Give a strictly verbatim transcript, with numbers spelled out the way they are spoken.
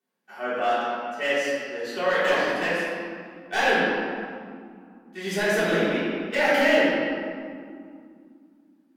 I hope that test, the story actually test. Adam! Did you say something? Yeah, I can!